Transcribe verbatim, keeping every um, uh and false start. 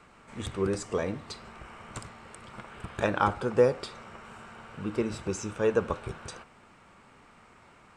storage client, and after that we can specify the bucket.